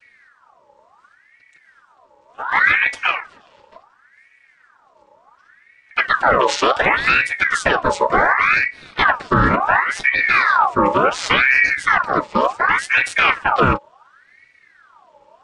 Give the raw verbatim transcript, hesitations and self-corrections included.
For the